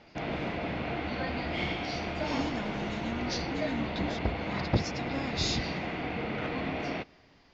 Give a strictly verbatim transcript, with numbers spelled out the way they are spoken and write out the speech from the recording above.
Нина у меня не может ни минуты успокоить, представляешь?